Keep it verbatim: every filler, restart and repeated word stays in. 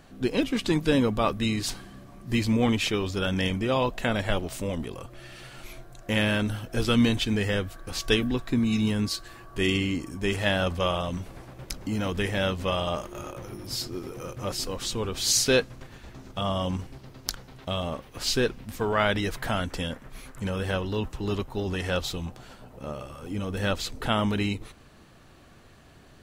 The interesting thing about these these morning shows that I named, they all kind of have a formula. And as I mentioned, they have a stable of comedians. They they have um, you know they have uh, a, a, a sort of set um, uh, a set variety of content. You know, they have a little political. They have some uh, you know they have some comedy.